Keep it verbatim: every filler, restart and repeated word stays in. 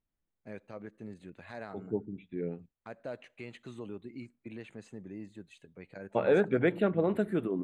Evet, tabletten izliyordu her Çok anını. korkunçtu ya. Hatta çok genç kız oluyordu. İlk birleşmesini bile izliyordu işte. Bekaret Aa, evet, öncesi. bebekken falan takıyordu onu.